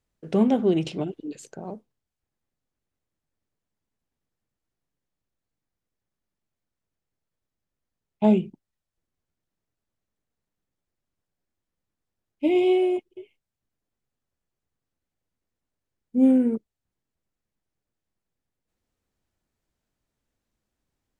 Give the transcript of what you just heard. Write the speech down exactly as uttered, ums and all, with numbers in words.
どんな風に決まるんですか？はい。えー、うん。